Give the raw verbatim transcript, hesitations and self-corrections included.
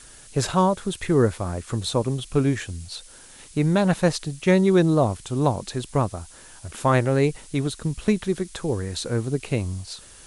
His heart was purified from Sodom's pollutions. He manifested genuine love to Lot, his brother, and finally he was completely victorious over the kings.